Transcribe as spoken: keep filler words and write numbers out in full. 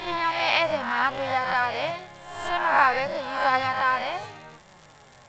အဲ့ဒီမှာတွေ့ရတာတယ်ဆင်းမကပဲခရီးသွားရတာတယ်